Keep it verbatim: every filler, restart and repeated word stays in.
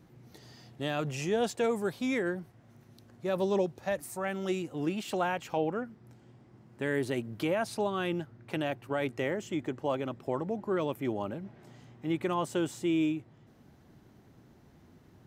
Now, just over here, you have a little pet-friendly leash latch holder. There is a gas line connect right there, so you could plug in a portable grill if you wanted. And you can also see